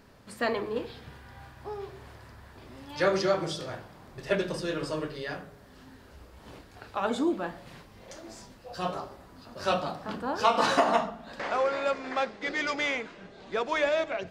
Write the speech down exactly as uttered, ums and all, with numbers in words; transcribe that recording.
استنى منيح. جاوب جواب مش سؤال. بتحب التصوير اللي بصورك اياه؟ عجوبة. خطأ خطأ خطأ خطأ. أول لما تجيبي له مين؟ يا ابويا ابعد.